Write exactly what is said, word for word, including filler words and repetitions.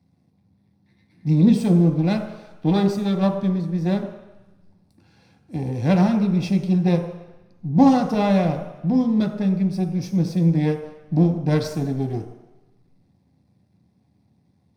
Dini sömürdüler. Dolayısıyla Rabbimiz bize e, herhangi bir şekilde bu hataya bu ümmetten kimse düşmesin diye bu dersleri veriyor.